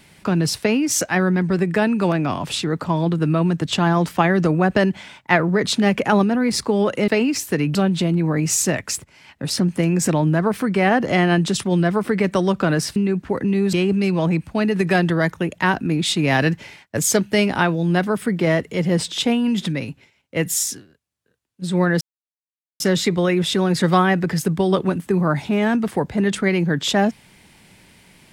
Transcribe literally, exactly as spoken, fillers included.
on his face. I remember the gun going off. She recalled the moment the child fired the weapon at Rich Neck Elementary School in face that he was on January sixth. There's some things that I'll never forget, and I just will never forget the look on his Newport News gave me while he pointed the gun directly at me, she added. That's something I will never forget. It has changed me. It's Zwerner says she believes she only survived because the bullet went through her hand before penetrating her chest.